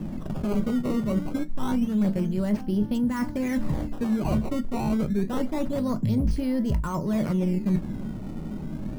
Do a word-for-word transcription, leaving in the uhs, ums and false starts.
So I think there's like two plugs and like a U S B thing back there. So you also plug the... So it's like a little into the outlet, and then you can